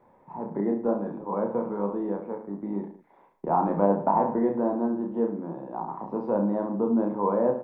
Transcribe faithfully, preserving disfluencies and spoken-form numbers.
بحب جدا الهوايات الرياضية بشكل كبير. يعني بقت بحب جدا ان انزل جيم، يعني حاسسها ان هي من ضمن الهوايات